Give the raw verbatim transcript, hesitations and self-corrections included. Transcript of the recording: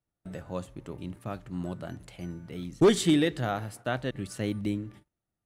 at the hospital, in fact more than ten days, which he later started residing